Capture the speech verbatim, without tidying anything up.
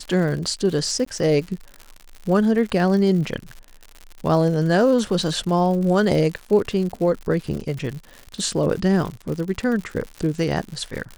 stern stood a six-egg, one hundred gallon engine, while in the nose was a small one-egg, fourteen-quart braking engine to slow it down for the return trip through the atmosphere.